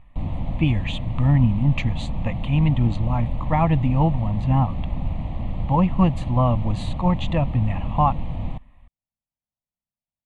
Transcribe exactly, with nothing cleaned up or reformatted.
Fierce, burning interest that came into his life crowded the old ones out. Boyhood's love was scorched up in that hot